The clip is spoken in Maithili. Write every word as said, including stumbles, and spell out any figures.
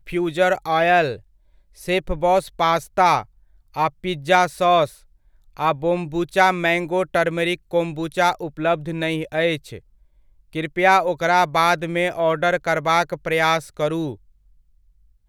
फ्यूजर ऑयल, शेफ़बॉस पास्ता आ पिज्जा सॉस आ बोम्बुचा मैंगो टरमरिक कोम्बुचा उपलब्ध नहि अछि, कृपया ओकरा बादमे ऑर्डर करबाक प्रयास करू।